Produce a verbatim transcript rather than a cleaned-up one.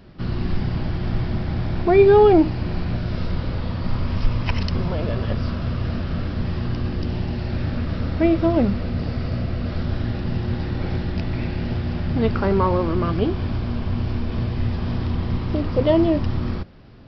Where are you going? Oh my goodness. Where are you going? I'm gonna climb all over Mommy. Hey, sit down here.